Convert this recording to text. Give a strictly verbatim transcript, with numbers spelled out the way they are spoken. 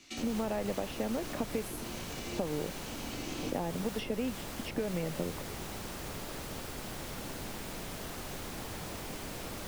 numarayla başlayan kafes tavuğu. Yani bu dışarıyı hiç görmeyen tavuk.